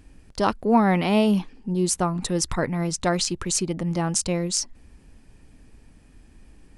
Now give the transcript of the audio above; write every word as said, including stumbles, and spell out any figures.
"Duck Warren, eh?" mused Thong to his partner as Darcy preceded them downstairs.